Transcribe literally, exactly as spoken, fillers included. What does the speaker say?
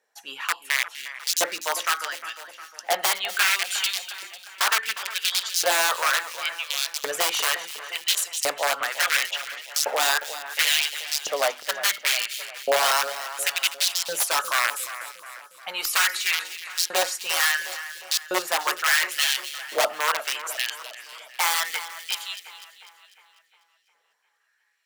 to be helpful to people struggling. And then you go to other people in the village there, or in, in your organization, in this example in my village, where to like the midday or circles, and you start to understand who's and what drives them, what motivates them. And if you